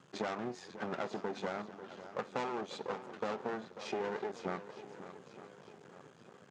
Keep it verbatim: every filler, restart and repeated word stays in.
Janis and Azerbaijan are followers of Berber Shia Islam.